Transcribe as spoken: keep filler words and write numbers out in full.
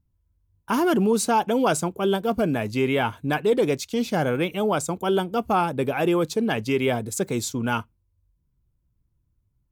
Ahmed Musa ɗan wasan ƙwallon ƙafar Najeriya na ɗaya daga cikin shahararrun 'yan wasan ƙwallon ƙafa daga arewacin Najeriya da suka yi suna.